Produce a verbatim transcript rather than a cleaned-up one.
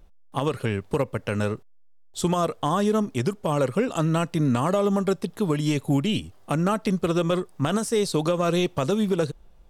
அவர்கள் புறப்பட்டனர். சுமார் ஆயிரம் எதிர்ப்பாளர்கள் அந்நாட்டின் நாடாளுமன்றத்திற்கு வெளியே கூடி அந்நாட்டின் பிரதமர் மனசே சொகவாரே பதவி விலக